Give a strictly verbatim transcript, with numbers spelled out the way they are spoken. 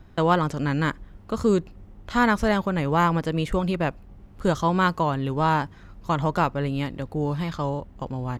แต่ว่าหลังจากนั้นน่ะก็คือถ้านักแสดงคนไหนว่างมันจะมีช่วงที่แบบเผื่อเขามาก่อนหรือว่าก่อนเขากลับอะไรเงี้ยเดี๋ยวกูให้เขาออกมาวาด